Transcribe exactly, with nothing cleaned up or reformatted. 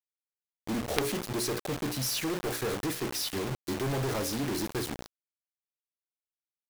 Il profite de cette compétition pour faire défection et demander asile aux États-Unis.